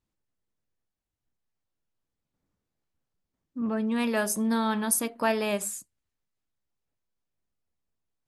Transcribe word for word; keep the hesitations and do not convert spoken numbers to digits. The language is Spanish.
Boñuelos, no, no sé cuál es.